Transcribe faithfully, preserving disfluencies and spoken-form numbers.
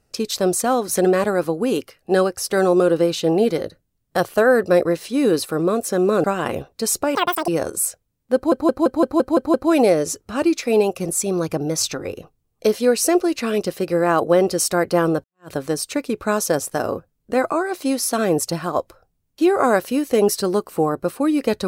teach themselves in a matter of a week, no external motivation needed. A third might refuse for months and months, try, despite ideas. The po po po po po po point is, potty training can seem like a mystery. If you're simply trying to figure out when to start down the path of this tricky process, though, there are a few signs to help. Here are a few things to look for before you get to